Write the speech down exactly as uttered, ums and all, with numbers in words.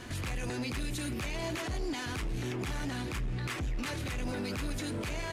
Better when we do it together now, now, now. Much better when we do it together.